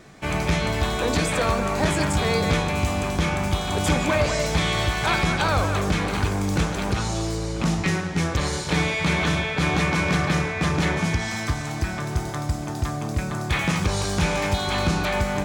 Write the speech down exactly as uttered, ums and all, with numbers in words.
then just don't hesitate to wait. Uh-oh.